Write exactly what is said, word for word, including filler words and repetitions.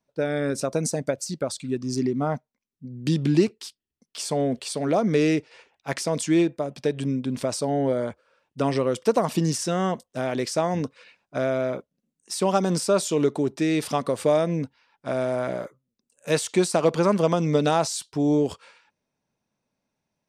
certaines, certaines sympathies parce qu'il y a des éléments bibliques qui sont, qui sont là, mais accentués peut-être d'une, d'une façon euh, dangereuse. Peut-être en finissant, euh, Alexandre, euh, si on ramène ça sur le côté francophone, euh, est-ce que ça représente vraiment une menace pour